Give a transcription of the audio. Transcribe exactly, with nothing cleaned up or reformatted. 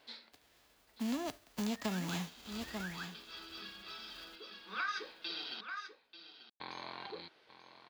Ну, не ко мне, не ко мне.